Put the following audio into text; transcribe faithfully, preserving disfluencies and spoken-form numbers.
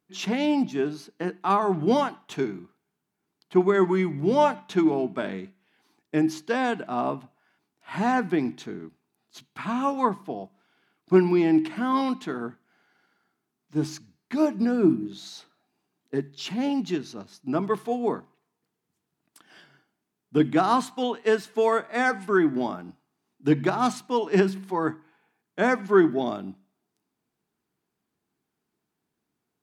changes our want to, to where we want to obey instead of having to. It's powerful when we encounter this good news. It changes us. Number four, the gospel is for everyone. The gospel is for everyone.